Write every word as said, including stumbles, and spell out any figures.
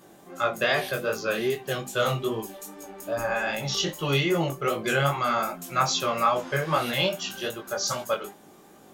há décadas aí tentando é, instituir um programa nacional permanente de educação para o